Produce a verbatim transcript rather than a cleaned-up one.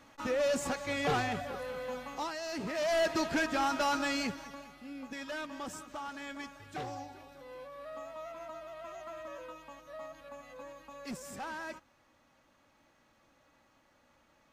दे सकिया आए हे दुख जांदा नहीं दिल मस्ताने विचों इस